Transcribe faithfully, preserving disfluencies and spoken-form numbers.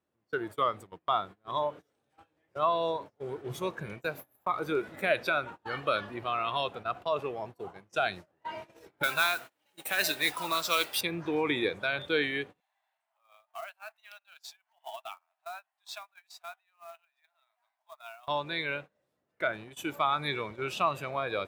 这里转怎么办？然后，然后我我说可能在发，就一开始站原本的地方，然后等他抛的时候往左边站一步。可能他一开始那个空档稍微偏多了一点，但是对于呃，而且他第二队其实不好打，他相对于其他地方来说已经很很困难。然后那个人敢于去发那种就是上旋外角